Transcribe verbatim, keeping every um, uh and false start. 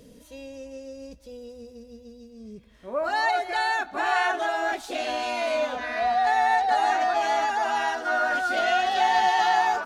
Чичик, ой, да получил, да получил.